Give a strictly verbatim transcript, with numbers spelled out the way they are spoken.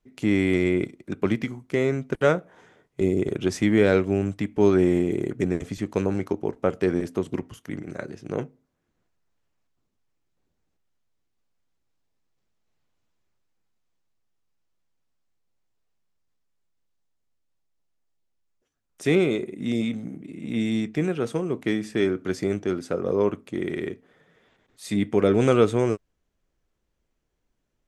que el político que entra eh, recibe algún tipo de beneficio económico por parte de estos grupos criminales, ¿no? Sí, y, y tienes razón lo que dice el presidente de El Salvador, que si por alguna razón